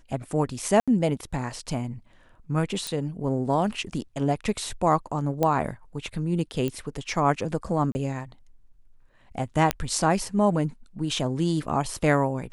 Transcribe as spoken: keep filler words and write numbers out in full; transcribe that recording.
At forty-seven minutes past ten, Murchison will launch the electric spark on the wire, which communicates with the charge of the Columbiad. At that precise moment, we shall leave our spheroid.